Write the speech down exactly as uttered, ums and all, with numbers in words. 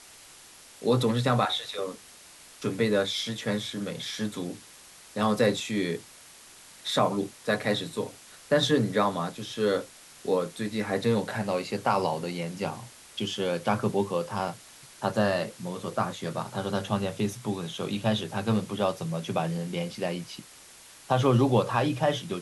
我总是想把事情准备的十全十美、十足，然后再去上路，再开始做。但是你知道吗？就是我最近还真有看到一些大佬的演讲，就是扎克伯格他他在某所大学吧，他说他创建 Facebook 的时候，一开始他根本不知道怎么去把人联系在一起。他说，如果他一开始就